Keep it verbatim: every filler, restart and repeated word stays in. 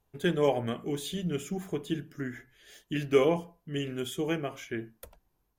Mon énorme aussi ne souffre-t-il plus ? Il dort, mais il ne saurait marcher.